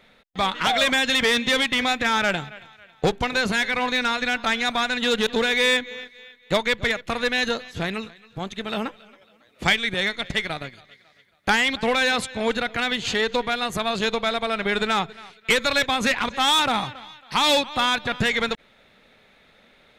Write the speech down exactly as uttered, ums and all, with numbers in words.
अगले मैच लिए बेनती है भी टीमां तैयार रहना। ओपन के सैकड़ राउंड दी नाल दी नाल टाइयां पा देण जो जितू रह गए, क्योंकि पचहत्तर के मैच फाइनल पहुंच के पहले है ना फाइनल ही रहेगा, इकट्ठे करा देंगे। टाइम थोड़ा जिहा स्कोच रखना भी छे तो पहला सवा छे तो पहला पहला निबेड़ देना। इधरले पासे अवतार आओ तार चट्ठे के बिंदु